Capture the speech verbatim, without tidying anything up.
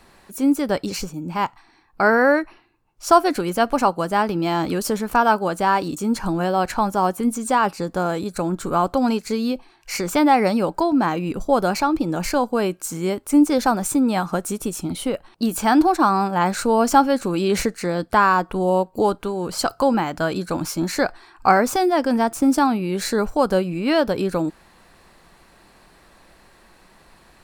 经济的意识形态。而消费主义在不少国家里面，尤其是发达国家，已经成为了创造经济价值的一种主要动力之一，使现代人有购买与获得商品的社会及经济上的信念和集体情绪。以前通常来说，消费主义是指大多过度消购买的一种形式，而现在更加倾向于是获得愉悦的一种